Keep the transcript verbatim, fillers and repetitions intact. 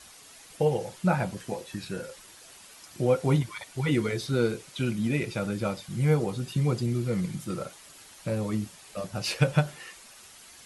哦，那还不错。其实我我以为我以为是就是离得也相对较近，因为我是听过京都这个名字的，但是我一直不知道它是